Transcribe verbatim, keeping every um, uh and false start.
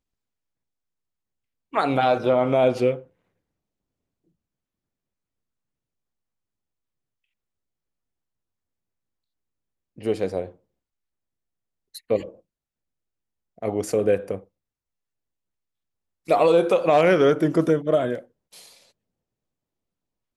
Mannaggia, mannaggia. Giulio Cesare. Sto. Augusto, l'ho detto. No, l'ho detto, no, l'ho detto in contemporanea.